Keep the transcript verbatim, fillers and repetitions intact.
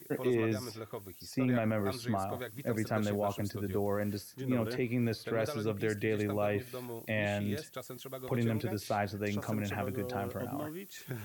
is seeing my members smile every time they walk into the door, and just, you know, taking the stresses of their daily life and putting them to the side so they can come in and have a good time for an hour.